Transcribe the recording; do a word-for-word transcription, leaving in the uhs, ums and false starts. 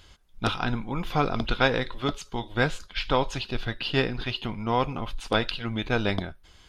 Nach einem Unfall am Dreieck Würzburg West staut sich der Verkehr in Richtung Norden auf zwei Kilometer Länge.